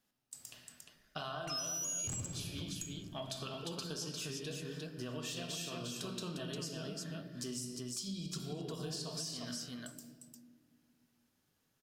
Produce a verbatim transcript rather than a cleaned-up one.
À Hanovre, il poursuit, entre autres études, des recherches sur le tautomérisme des dihydrorésorcines.